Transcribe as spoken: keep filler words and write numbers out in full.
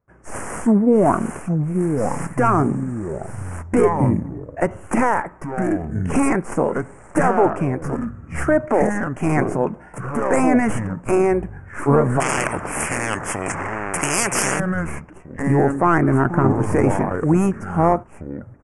swarmed, stung, bitten, attacked, canceled, double canceled, triple canceled, banished, and reviled. You will find in our conversation, we talk